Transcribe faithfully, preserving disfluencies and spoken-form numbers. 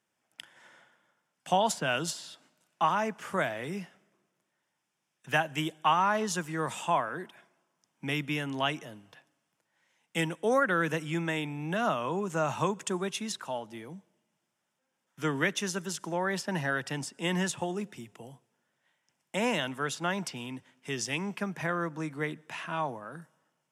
Paul says, I pray that the eyes of your heart may be enlightened, in order that you may know the hope to which he's called you, the riches of his glorious inheritance in his holy people, and, verse nineteen, his incomparably great power